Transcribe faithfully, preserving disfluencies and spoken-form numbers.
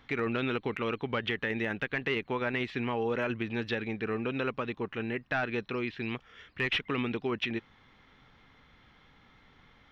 రెండు వందల కోట్ల వరకు బడ్జెట్ అయింది. అంతకంటే ఎక్కువగానే ఈ సినిమా ఓవరాల్ బిజినెస్ జరిగింది. రెండు వందల పది కోట్ల నెట్ టార్గెట్తో ఈ సినిమా ప్రేక్షకుల ముందుకు వచ్చింది.